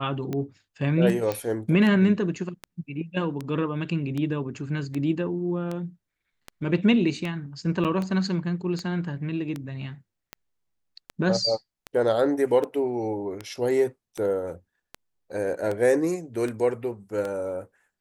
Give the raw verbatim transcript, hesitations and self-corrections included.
بعده، فاهمني؟ ايوه فهمتك منها ان فهمت. انت بتشوف اماكن جديده وبتجرب اماكن جديده وبتشوف ناس جديده وما بتملش يعني. بس انت لو رحت نفس المكان كل سنه انت هتمل جدا يعني. آه، بس كان عندي برضو شوية آه، آه، أغاني دول برضو